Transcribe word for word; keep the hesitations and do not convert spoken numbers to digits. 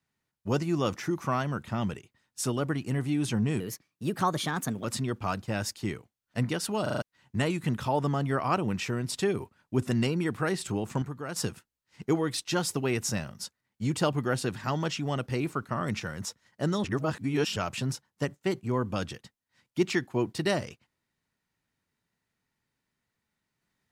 Whether you love true crime or comedy, celebrity interviews or news, you call the shots on what's in your podcast queue. And guess what? Now you can call them on your auto insurance too with the Name Your Price tool from Progressive. It works just the way it sounds. You tell Progressive how much you want to pay for car insurance, and they'll give you options that fit your budget. Get your quote today.